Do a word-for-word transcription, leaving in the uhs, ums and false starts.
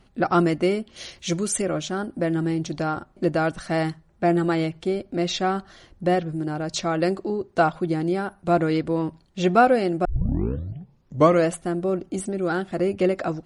لآمده جبو سیروشان برنامه جدا لدارد خه برنامه که میشه بر بمناره چالنگ و داخویانیا باروی بو. جباروین باروی استانبول، İzmir و انقره گلک او